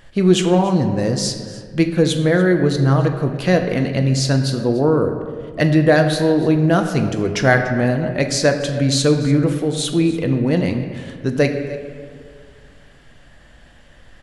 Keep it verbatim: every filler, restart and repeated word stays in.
He was wrong in this, because Mary was not a coquette in any sense of the word, and did absolutely nothing to attract men except to be so beautiful, sweet, and winning that they